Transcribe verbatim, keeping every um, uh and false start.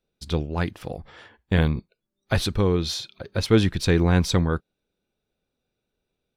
delightful. And I suppose, I suppose you could say Land Somewhere